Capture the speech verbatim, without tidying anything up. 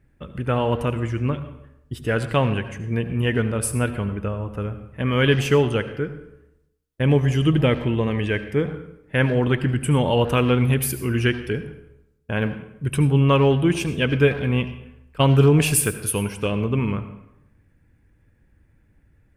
Bir daha avatar vücuduna ihtiyacı kalmayacak. Çünkü ne, niye göndersinler ki onu bir daha avatara? Hem öyle bir şey olacaktı. Hem o vücudu bir daha kullanamayacaktı. Hem oradaki bütün o avatarların hepsi ölecekti. Yani bütün bunlar olduğu için ya bir de hani kandırılmış hissetti sonuçta, anladın mı?